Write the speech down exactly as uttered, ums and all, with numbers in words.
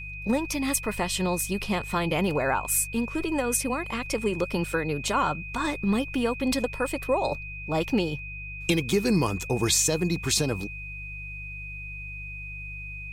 LinkedIn has professionals you can't find anywhere else, including those who aren't actively looking for a new job, but might be open to the perfect role, like me. In a given month, over seventy percent of